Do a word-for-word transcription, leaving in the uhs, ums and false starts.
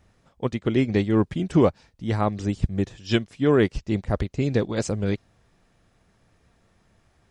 Und die Kollegen der European Tour, die haben sich mit Jim Furyk, dem Kapitän der U S-Amerikaner,